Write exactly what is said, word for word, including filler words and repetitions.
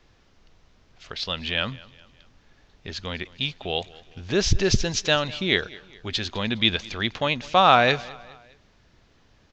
for Slim Jim is going to equal this distance down here, which is going to be the three point five